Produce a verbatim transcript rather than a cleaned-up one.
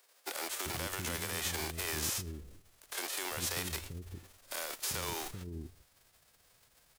and food and beverage regulation is consumer safety. Uh, so